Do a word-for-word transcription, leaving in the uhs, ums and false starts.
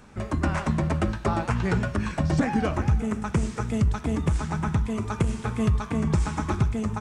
Shake it up.